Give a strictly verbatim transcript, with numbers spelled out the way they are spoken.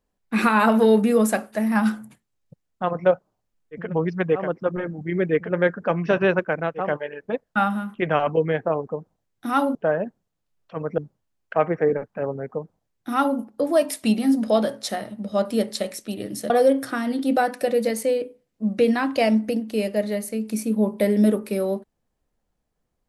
हाँ वो भी हो सकता है, हाँ। हाँ मतलब देख मूवीज में हाँ देखा मतलब मैं मूवी में देखा मेरे को कम से ऐसा करना था देखा मैंने इसे हाँ हाँ। कि ढाबों में ऐसा होता हाँ वो होता है। तो मतलब काफी सही लगता है वो मेरे को। हाँ वो वो एक्सपीरियंस बहुत अच्छा है, बहुत ही अच्छा एक्सपीरियंस है। और अगर खाने की बात करें, जैसे बिना कैंपिंग के, अगर जैसे किसी होटल में रुके हो